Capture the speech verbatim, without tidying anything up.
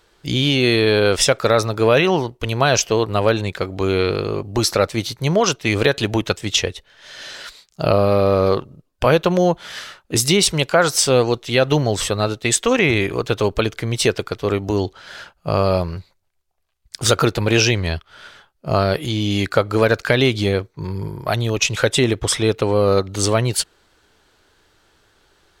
И всяко разно говорил, понимая, что Навальный как бы быстро ответить не может и вряд ли будет отвечать. Поэтому здесь, мне кажется, вот я думал все над этой историей вот этого политкомитета, который был в закрытом режиме, и, как говорят коллеги, они очень хотели после этого дозвониться